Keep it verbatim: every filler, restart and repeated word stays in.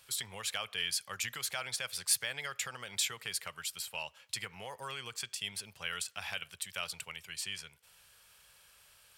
Hosting more Scout Days, our JUCO scouting staff is expanding our tournament and showcase coverage this fall to get more early looks at teams and players ahead of the two thousand twenty-three season.